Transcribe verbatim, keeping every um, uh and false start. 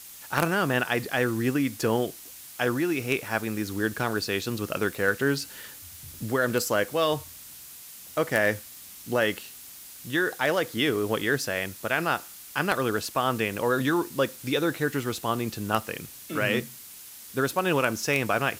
I don't know, man. I, I really don't... I really hate having these weird conversations with other characters where I'm just like, well, okay, like, you're... I like you and what you're saying, but I'm not... I'm not really responding, or you're like the other character's responding to nothing, right? Mm-hmm. They're responding to what I'm saying, but I'm not